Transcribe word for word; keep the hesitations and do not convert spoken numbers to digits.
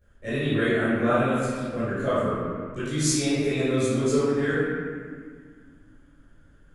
At any rate, I'm glad enough to keep under cover. But do you see anything in those woods over there?